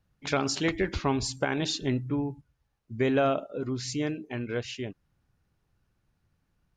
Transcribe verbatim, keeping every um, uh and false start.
He translated from Spanish into Belarusian and Russian.